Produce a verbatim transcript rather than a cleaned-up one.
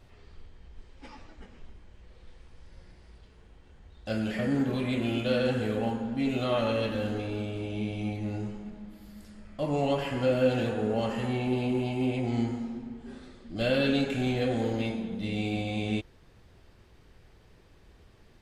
الحمد لله رب العالمين الرحمن الرحيم مالك يوم الدين